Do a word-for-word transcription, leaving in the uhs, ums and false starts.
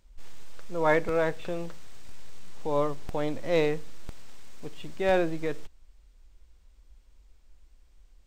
the y direction for point A, what you get is you get